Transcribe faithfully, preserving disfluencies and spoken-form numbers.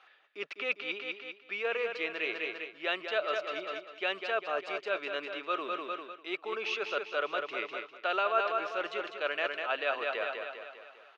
इतके की पियरे जेनरे यांच्या अस्थी त्यांच्या भाचीच्या विनंतीवरून एकोणीसशे सत्तर मध्ये तलावात विसर्जित करण्यात आल्या होत्या.